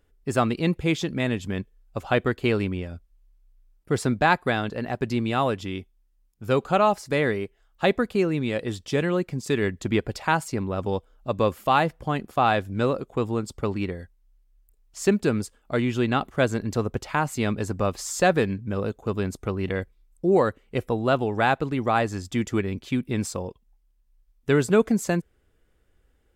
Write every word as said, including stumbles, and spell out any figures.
is on the inpatient management of hyperkalemia. For some background and epidemiology, though cutoffs vary, hyperkalemia is generally considered to be a potassium level above five point five milliequivalents per liter. Symptoms are usually not present until the potassium is above seven milliequivalents per liter, or if the level rapidly rises due to an acute insult. There is no consensus